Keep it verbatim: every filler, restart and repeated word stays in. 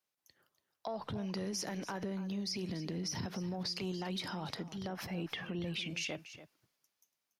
Aucklanders and other New Zealanders have a mostly light-hearted love-hate relationship.